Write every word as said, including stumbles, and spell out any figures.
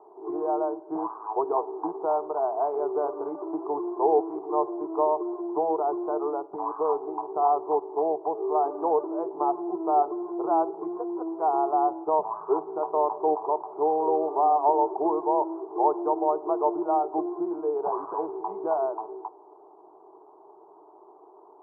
Kijelentjük, hogy az ütemre helyezett ritmikus szógimnasztika szórás területéből mintázott szófoszlány gyors egymás után ránti kakálása összetartó kapcsolóvá alakulva adja majd meg a világunk pilléreit, és igen,